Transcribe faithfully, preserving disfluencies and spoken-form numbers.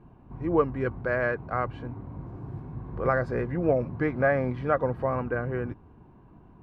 he wouldn't be a bad option. But like I said, if you want big names, you're not going to find them down here in